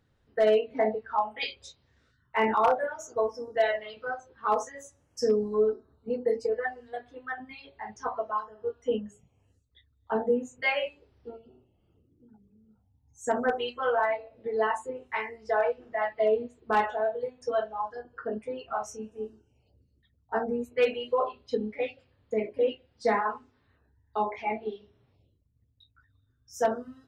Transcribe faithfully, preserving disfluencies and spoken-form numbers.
they can become rich, and others go to their neighbors' houses to give the children lucky money and talk about the good things. On this day, some people like relaxing and enjoying their days by traveling to another country or city. On this day, people eat chung cake, day cake, jam, or candy. Some